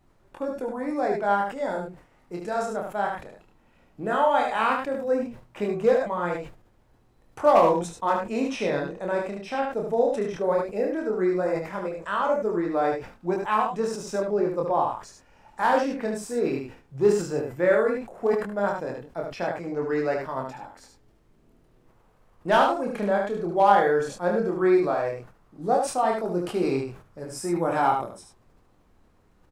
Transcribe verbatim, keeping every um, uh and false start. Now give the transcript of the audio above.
put the relay back in, it doesn't affect it. Now I actively can get my probes on each end, and I can check the voltage going into the relay and coming out of the relay without disassembly of the box. As you can see, this is a very quick method of checking the relay contacts. Now that we've connected the wires under the relay, let's cycle the key and see what happens.